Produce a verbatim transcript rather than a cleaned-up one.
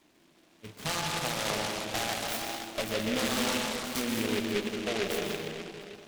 It compounds acts as a non-stimulated poison.